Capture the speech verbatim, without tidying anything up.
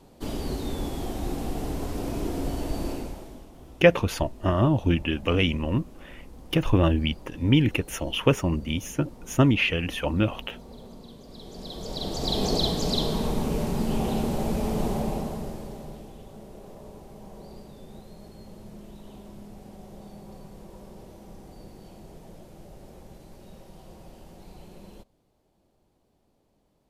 quatre cent un rue de Breilmont, quatre-vingt-huit mille quatre cent soixante-dix Saint-Michel-sur-Meurthe.